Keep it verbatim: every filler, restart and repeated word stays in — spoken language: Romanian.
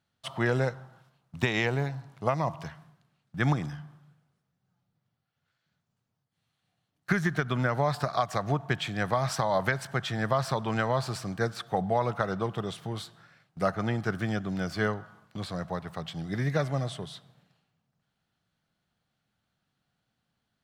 cu ele, de ele la noapte, de mâine. Câți dintre dumneavoastră ați avut pe cineva sau aveți pe cineva sau dumneavoastră sunteți cu o boală care doctorul a spus dacă nu intervine Dumnezeu, nu se mai poate face nimic. Ridicați mâna sus.